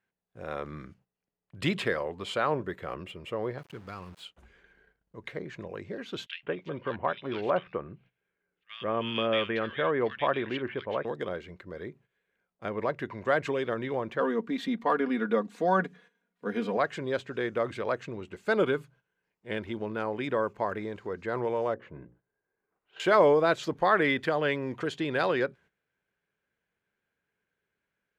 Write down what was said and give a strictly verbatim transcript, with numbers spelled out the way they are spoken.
um, detailed the sound becomes, and so we have to balance occasionally. Here's a statement from Hartley Lefton from uh, the Ontario Party Leadership Elect Organizing Committee. I would like to congratulate our new Ontario P C Party leader, Doug Ford, for his election yesterday. Doug's election was definitive, and he will now lead our party into a general election. So that's the party telling Christine Elliott